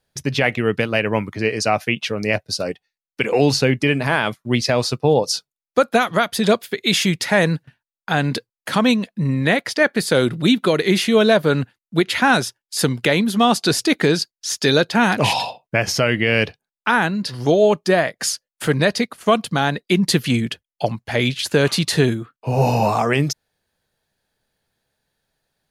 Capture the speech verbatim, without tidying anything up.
the Jaguar a bit later on because it is our feature on the episode. But it also didn't have retail support. But that wraps it up for issue ten. And coming next episode, we've got issue eleven, which has some Games Master stickers still attached. Oh, they're so good. And raw decks. Frenetic frontman interviewed on page thirty-two. Oh, our in-